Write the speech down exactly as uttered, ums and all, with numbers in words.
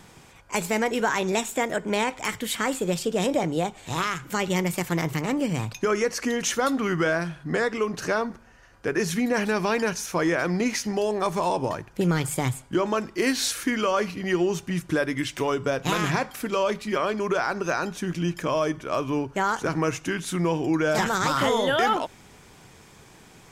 Als wenn man über einen lästern und merkt, ach du Scheiße, der steht ja hinter mir. Ja, weil die haben das ja von Anfang an gehört. Ja, jetzt gilt Schwamm drüber. Merkel und Trump, das ist wie nach einer Weihnachtsfeier am nächsten Morgen auf der Arbeit. Wie meinst du das? Ja, man ist vielleicht in die Roastbeefplatte gestolpert. Ja. Man hat vielleicht die ein oder andere Anzüglichkeit. Also, ja. Sag mal, stillst du noch oder... Sag mal, Heiko. Hallo?